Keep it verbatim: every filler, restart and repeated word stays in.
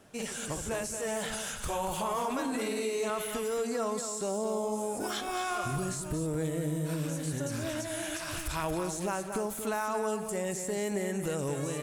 A blessing called harmony. I feel your soul whispering. Powers like a flower dancing in the wind.